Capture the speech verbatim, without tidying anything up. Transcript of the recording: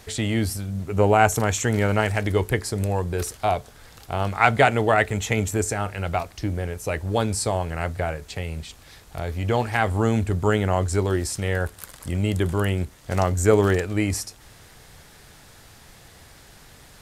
Actually used the last of my string the other night, had to go pick some more of this up. Um, I've gotten to where I can change this out in about two minutes, like one song, and I've got it changed. Uh, if you don't have room to bring an auxiliary snare, you need to bring an auxiliary at least